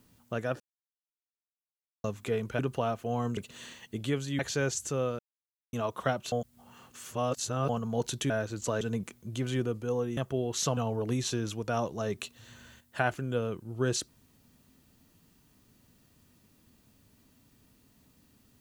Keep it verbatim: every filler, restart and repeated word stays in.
Like I love Game Pass, the platforms. Like, it gives you access to, you know, crap fuss on a multitude. It's like, and it gives you the ability to sample some, you know, releases without like having to risk